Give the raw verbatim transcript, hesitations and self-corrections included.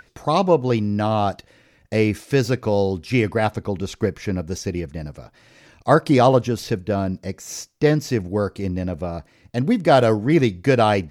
probably not a physical, geographical description of the city of Nineveh. Archaeologists have done extensive work in Nineveh, and we've got a really good idea